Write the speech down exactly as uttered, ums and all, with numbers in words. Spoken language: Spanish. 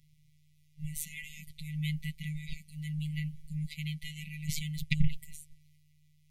Massaro actualmente trabaja con el Milan como gerente de relaciones públicas.